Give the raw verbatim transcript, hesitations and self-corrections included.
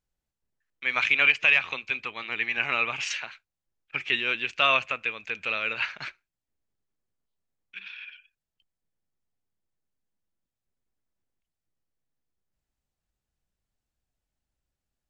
Me imagino que estarías contento cuando eliminaron al Barça, porque yo, yo estaba bastante contento, la verdad.